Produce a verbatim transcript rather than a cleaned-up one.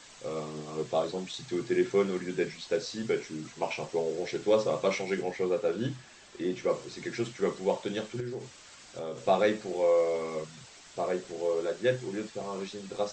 Euh, par exemple, si tu es au téléphone, au lieu d'être juste assis, bah, tu, tu marches un peu en rond chez toi, ça va pas changer grand chose à ta vie, et tu vas, c'est quelque chose que tu vas pouvoir tenir tous les jours. Euh, pareil pour, euh, pareil pour euh, la diète, au lieu de faire un régime drastique,